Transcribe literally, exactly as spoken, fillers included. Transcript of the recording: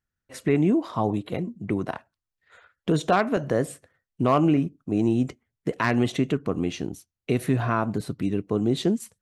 explain you how we can do that. To start with this, normally we need the administrator permissions. If you have the superior permissions,